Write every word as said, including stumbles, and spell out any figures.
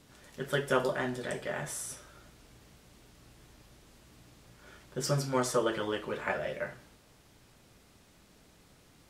It's like double-ended, I guess. This one's more so like a liquid highlighter.